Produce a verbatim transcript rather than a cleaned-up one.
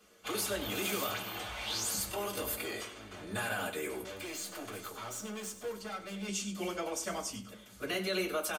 Bruslení, lyžování, sportovky na rádiu Kiss Publikum. A s nimi sporták největší kolega Vlastě Macík. V neděli dvacátého